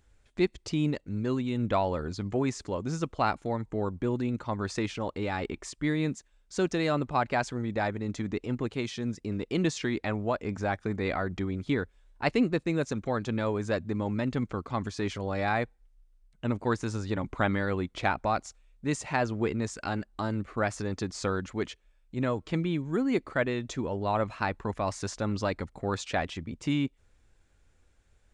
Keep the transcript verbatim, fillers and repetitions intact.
fifteen million dollars. VoiceFlow. This is a platform for building conversational A I experience. So today on the podcast, we're going to be diving into the implications in the industry and what exactly they are doing here. I think the thing that's important to know is that the momentum for conversational A I, and of course this is, you know, primarily chatbots, this has witnessed an unprecedented surge, which, you know, can be really accredited to a lot of high-profile systems like, of course, ChatGPT,